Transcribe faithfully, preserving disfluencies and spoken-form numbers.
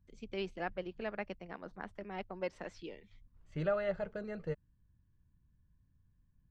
si te viste la película para que tengamos más tema de conversación. Sí, la voy a dejar pendiente.